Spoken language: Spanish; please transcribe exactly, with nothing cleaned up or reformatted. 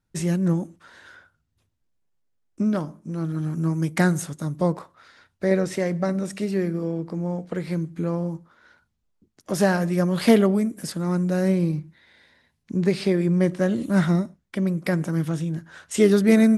Decía, no, no, no, no, no, no me canso tampoco. Pero sí hay bandas que yo digo, como por ejemplo, o sea, digamos Halloween es una banda de, de heavy metal, ajá, que me encanta, me fascina. Si ellos vienen